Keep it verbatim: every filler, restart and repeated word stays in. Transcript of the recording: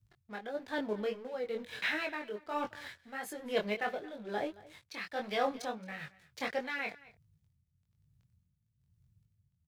mà đơn thân một mình nuôi đến hai ba đứa con mà sự nghiệp người ta vẫn lừng lẫy, chả cần cái ông chồng nào, chả cần ai.